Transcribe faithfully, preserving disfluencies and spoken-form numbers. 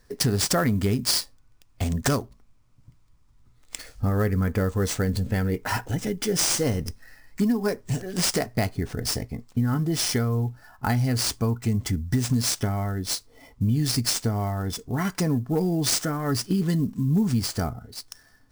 to the starting gates and go. Alrighty, my Dark Horse friends and family, like I just said, you know what? Let's step back here for a second. You know, on this show, I have spoken to business stars, music stars, rock and roll stars, even movie stars.